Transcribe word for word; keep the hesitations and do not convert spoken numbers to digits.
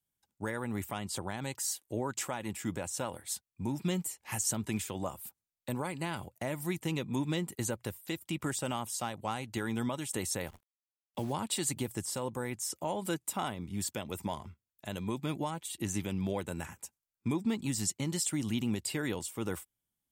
Rare and refined ceramics, or tried and true bestsellers, Movement has something she'll love. And right now, everything at Movement is up to fifty percent off site-wide during their Mother's Day sale. A watch is a gift that celebrates all the time you spent with Mom. And a Movement watch is even more than that. Movement uses industry-leading materials for their